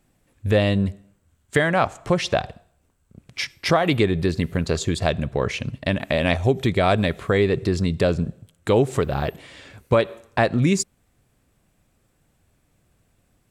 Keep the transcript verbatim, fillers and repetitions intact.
then fair enough, push that. Tr- try to get a Disney princess who's had an abortion. And, and I hope to God and I pray that Disney doesn't go for that. But at least